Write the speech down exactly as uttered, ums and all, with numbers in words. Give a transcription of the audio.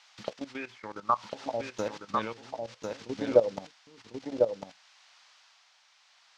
trouver sur le marché français, mais le français régulièrement, régulièrement.